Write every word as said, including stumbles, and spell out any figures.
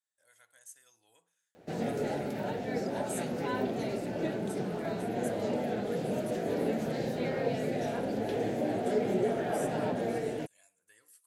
Eu já conheço a Elô. Daí eu fico